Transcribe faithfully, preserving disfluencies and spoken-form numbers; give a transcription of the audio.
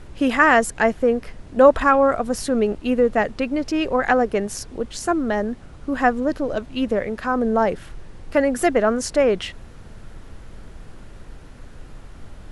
He has, I think, no power of assuming either that dignity or elegance which some men, who have little of either in common life, can exhibit on the stage.